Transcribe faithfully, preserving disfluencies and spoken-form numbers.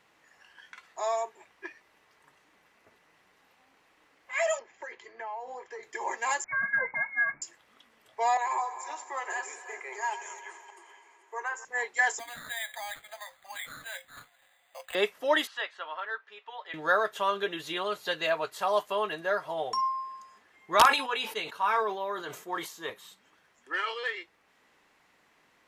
Um, I don't freaking know if they do or not. But, um, just for an estimated guess, for an estimated guess, I'm gonna say approximately number forty-six. Okay, forty-six of one hundred people in Rarotonga, New Zealand said they have a telephone in their home. Roddy, what do you think? Higher or lower than forty-six? Really?